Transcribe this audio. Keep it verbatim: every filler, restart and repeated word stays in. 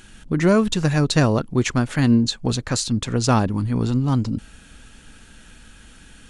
We drove to the hotel at which my friend was accustomed to reside when he was in London.